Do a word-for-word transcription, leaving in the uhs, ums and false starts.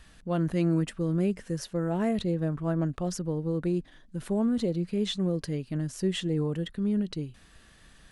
One thing which will make this variety of employment possible will be the form that education will take in a socially ordered community.